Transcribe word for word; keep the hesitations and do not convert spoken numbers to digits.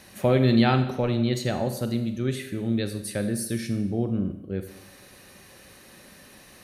folgenden Jahren koordinierte er außerdem die Durchführung der sozialistischen Bodenreform.